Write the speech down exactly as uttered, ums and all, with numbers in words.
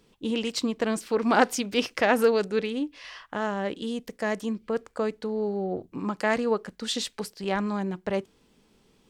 и лични трансформации, бих казала дори. А, и така един път, който, макар и лакатушеш, постоянно е напред.